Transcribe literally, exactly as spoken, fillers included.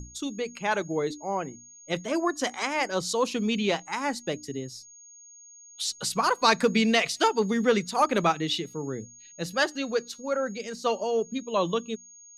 two big categories on it. If they were to add a social media aspect to this, Spotify could be next up if we're really talking about this shit for real. Especially with Twitter getting so old, people are looking